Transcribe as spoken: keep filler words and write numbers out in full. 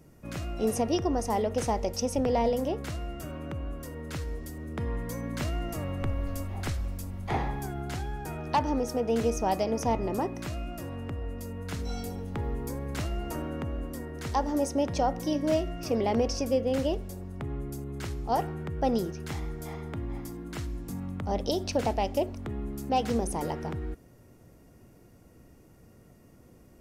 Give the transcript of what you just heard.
इन सभी को मसालों के साथ अच्छे से मिला लेंगे। अब हम इसमें देंगे स्वाद अनुसार नमक। अब हम इसमें चॉप किए हुए शिमला मिर्च दे देंगे और पनीर और एक छोटा पैकेट मैगी मसाला का।